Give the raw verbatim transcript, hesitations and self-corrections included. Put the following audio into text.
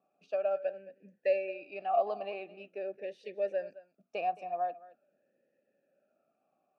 showed up and they, you know, eliminated Miku because she wasn't dancing the right